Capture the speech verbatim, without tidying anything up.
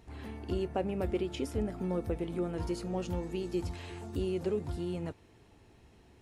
И помимо перечисленных мной павильонов, здесь можно увидеть и другие,